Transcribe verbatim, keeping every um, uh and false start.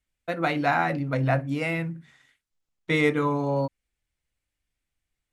Poder bailar y bailar bien, pero